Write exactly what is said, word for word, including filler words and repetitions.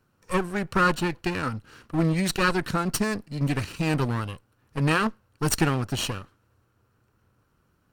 every project down. But when you use Gather Content, you can get a handle on it. And now, let's get on with the show.